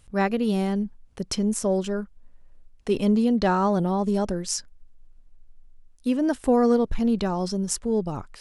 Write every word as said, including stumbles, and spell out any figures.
Raggedy Ann, the Tin Soldier, the Indian Doll, and all the others. Even the four little penny dolls in the spool box.